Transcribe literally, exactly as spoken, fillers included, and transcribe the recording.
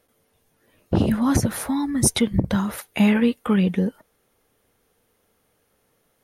He was a former student of Eric Riedel.